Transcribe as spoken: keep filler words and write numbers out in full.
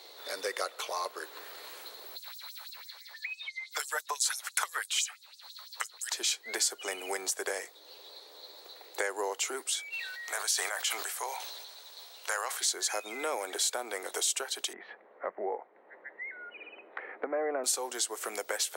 and they got clobbered. The rebels have courage, but British discipline wins the day. They're raw troops, never seen action before. Their officers have no understanding of the strategies of war. The Maryland soldiers were from the best